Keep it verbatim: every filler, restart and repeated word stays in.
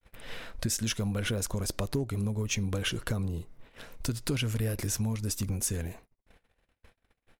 то есть слишком большая скорость потока и много очень больших камней, то ты тоже вряд ли сможешь достигнуть цели.